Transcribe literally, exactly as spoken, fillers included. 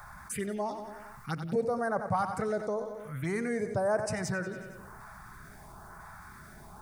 Cinema అద్భుతమైన పాత్రలతో వేణు ఇది తయారు చేశాడు.